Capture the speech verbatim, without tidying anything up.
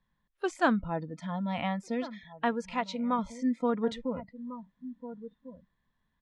For some part of the time, I answered, I was catching moths in Fordwitch Wood.